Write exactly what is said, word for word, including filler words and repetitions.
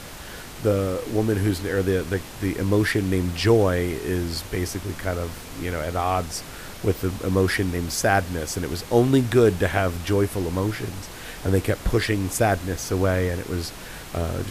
the woman who's or the, the the emotion named joy is basically kind of, you know, at odds with the emotion named sadness, and it was only good to have joyful emotions, and they kept pushing sadness away, and it was uh,